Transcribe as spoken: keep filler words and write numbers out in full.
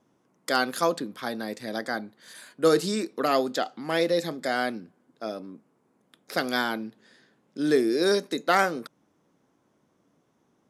การเข้าถึงภายในแทนละกันโดยที่เราจะไม่ได้ทำการสั่งงานหรือติดตั้ง